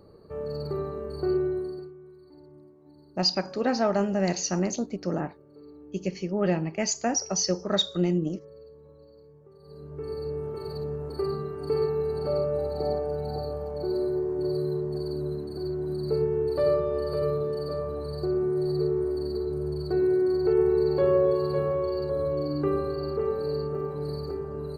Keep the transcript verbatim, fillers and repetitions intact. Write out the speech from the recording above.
Les factures hauran d'haver-se emès al titular i que figure en aquestes el seu corresponent N I F.